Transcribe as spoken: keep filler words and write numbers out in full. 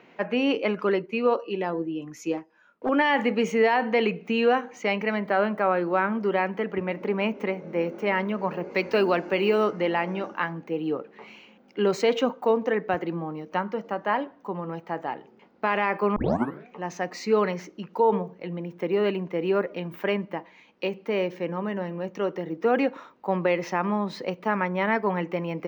a ti, el colectivo y la audiencia. Una tipicidad delictiva se ha incrementado en Cabaiguán durante el primer trimestre de este año con respecto a igual periodo del año anterior. Los hechos contra el patrimonio, tanto estatal como no estatal. Para conocer las acciones y cómo el Ministerio del Interior enfrenta este fenómeno en nuestro territorio, conversamos esta mañana con el teniente